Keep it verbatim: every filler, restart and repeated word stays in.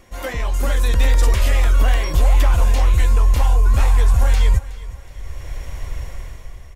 Fam, presidential campaign. Got 'em working the poll, niggas bringing